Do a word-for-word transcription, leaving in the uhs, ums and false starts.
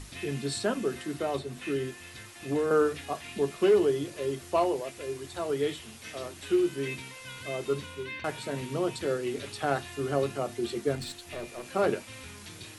in December two thousand three were uh, were clearly a follow-up, a retaliation uh, to the, uh, the the Pakistani military attack through helicopters against uh, Al-Qaeda.